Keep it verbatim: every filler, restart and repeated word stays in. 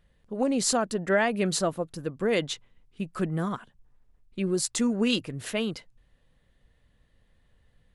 But when he sought to drag himself up to the bridge, he could not. He was too weak and faint.